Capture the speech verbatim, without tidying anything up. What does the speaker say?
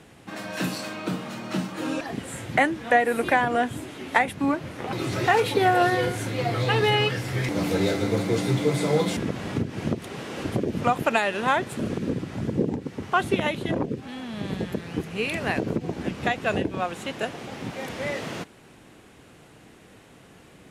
En bij de lokale ijsboer. Huisje! Hi babe! Vlog vanuit het hart. Passie ijsje. Mm, heerlijk. Kijk dan even waar we zitten.